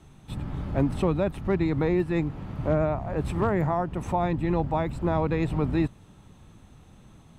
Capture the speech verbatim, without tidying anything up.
And so that's pretty amazing. Uh, it's very hard to find, you know, bikes nowadays with these